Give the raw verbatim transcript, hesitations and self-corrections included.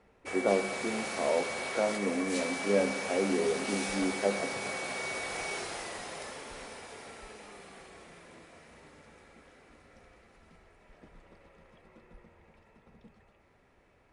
直到清朝干隆年间才有人定期开垦。